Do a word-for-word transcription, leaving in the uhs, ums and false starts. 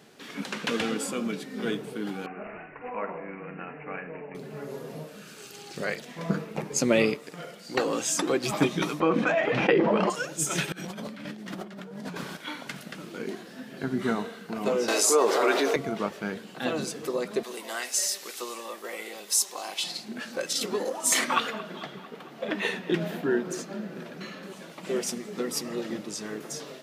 Well, there was so much great food that it's hard to not try anything. Right. Somebody, Willis, what'd you think of the buffet? Hey, Willis. Here we go. Willis. Was, Willis, what did you think of the buffet? I thought it was delectably nice with a little array of splashed vegetables and fruits. There were some, there were some really good desserts.